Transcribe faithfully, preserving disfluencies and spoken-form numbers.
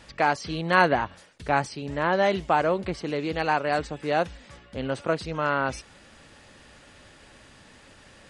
casi nada, casi nada el parón que se le viene a la Real Sociedad en las próximas